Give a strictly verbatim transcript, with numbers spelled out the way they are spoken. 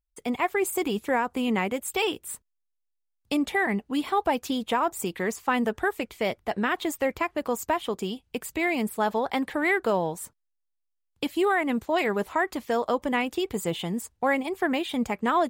in every city throughout the United States. In turn, we help I T job seekers find the perfect fit that matches their technical specialty, experience level, and career goals. If you are an employer with hard-to-fill open I T positions or an information technology